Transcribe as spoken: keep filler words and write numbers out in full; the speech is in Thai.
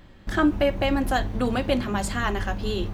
คำเป๊ะๆมันจะดูไม่เป็นธรรมชาตินะคะพี่